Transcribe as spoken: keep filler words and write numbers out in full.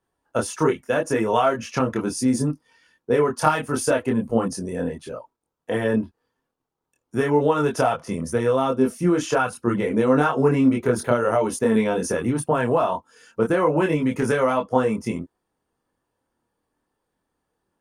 a streak. That's a large chunk of a season. They were tied for second in points in the N H L. And they were one of the top teams. They allowed the fewest shots per game. They were not winning because Carter Hart was standing on his head. He was playing well, but they were winning because they were outplaying teams.